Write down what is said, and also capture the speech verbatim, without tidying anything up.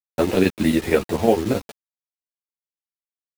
förändra ditt liv helt och hållet.